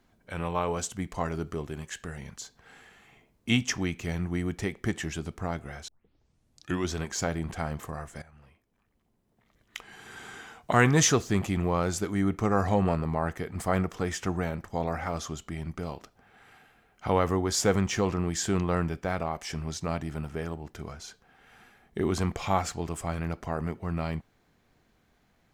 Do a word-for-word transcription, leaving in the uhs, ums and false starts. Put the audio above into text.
and allow us to be part of the building experience. Each weekend, we would take pictures of the progress. It was an exciting time for our family. Our initial thinking was that we would put our home on the market and find a place to rent while our house was being built. However, with seven children, we soon learned that that option was not even available to us. It was impossible to find an apartment where nine